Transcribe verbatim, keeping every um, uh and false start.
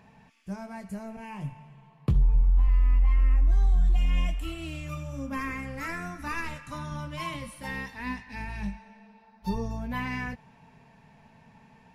Toma, toma. Para moleque, o bailão vai começar.